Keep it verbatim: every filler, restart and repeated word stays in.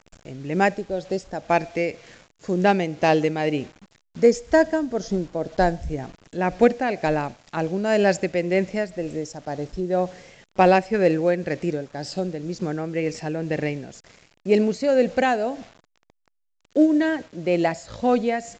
emblemáticos de esta parte fundamental de Madrid. Destacan por su importancia la Puerta de Alcalá, alguna de las dependencias del desaparecido Palacio del Buen Retiro, el casón del mismo nombre y el Salón de Reinos, y el Museo del Prado, una de las joyas